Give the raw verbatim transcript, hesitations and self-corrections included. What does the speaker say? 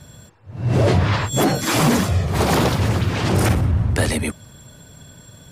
पहले भी